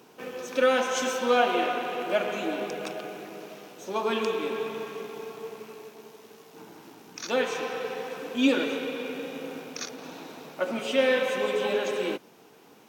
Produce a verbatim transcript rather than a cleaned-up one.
Страсть, тщеславие, гордыня, словолюбие. Дальше. Ирод отмечает свой день рождения.